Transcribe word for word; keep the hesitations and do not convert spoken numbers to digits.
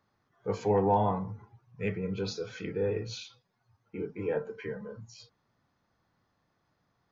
Before long, maybe in just a few days, he would be at the pyramids.